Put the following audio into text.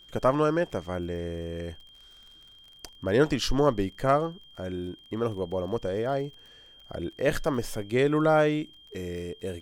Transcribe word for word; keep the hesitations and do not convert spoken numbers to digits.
כתבנו האמת, אבל uh, מעניין אותי לשמוע בעיקר על, אם אנחנו כבר בעולמות ה-איי איי, על איך אתה מסגל אולי uh,